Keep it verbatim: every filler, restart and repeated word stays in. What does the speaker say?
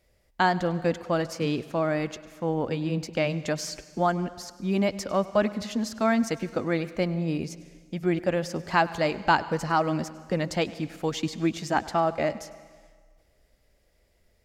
and on good quality forage for a ewe to gain just one unit of body condition scoring. So if you've got really thin ewes, you've really got to sort of calculate backwards how long it's going to take you before she reaches that target.